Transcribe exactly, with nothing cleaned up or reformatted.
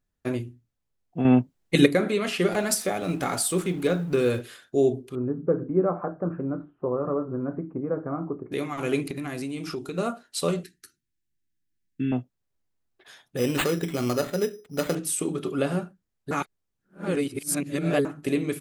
يعني امم. اللي كان بيمشي بقى ناس فعلا تعسفي بجد، آه، وبنسبة كبيرة، وحتى مش الناس الصغيرة بس، الناس الكبيرة كمان كنت تلاقيهم على لينكدين عايزين يمشوا كده سايت. امم. لان سايتك لما دخلت دخلت السوق بتقولها لا، تلم